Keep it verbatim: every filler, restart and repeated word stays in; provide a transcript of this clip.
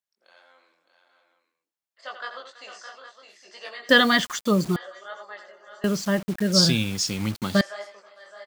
Isso é um bocado outro isso. Antigamente era mais custoso, não é? Demorava mais tempo a fazer o site do que agora. Sim, sim, muito mais.